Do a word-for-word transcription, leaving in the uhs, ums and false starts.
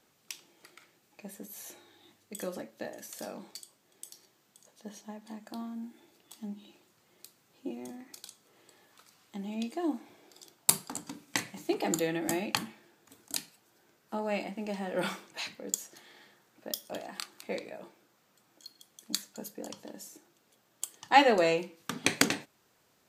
I guess it's, it goes like this. So put this side back on and here, and there you go. I think I'm doing it right. Oh wait, I think I had it wrong backwards. But oh yeah, here you go. It's supposed to be like this. Either way,